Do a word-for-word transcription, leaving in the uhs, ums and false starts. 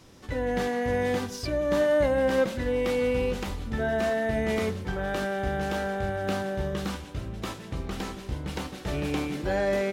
and simply made man. He lay